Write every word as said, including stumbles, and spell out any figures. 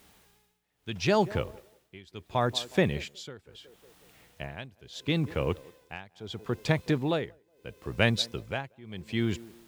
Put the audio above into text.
The gel coat is the part's finished surface, and the skin coat acts as a protective layer that prevents the vacuum-infused